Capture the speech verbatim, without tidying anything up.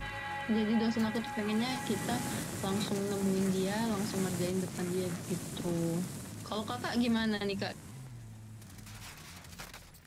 Jadi dosen aku tuh pengennya kita langsung nemuin dia, langsung ngerjain depan dia gitu. Kalau kakak gimana nih kak?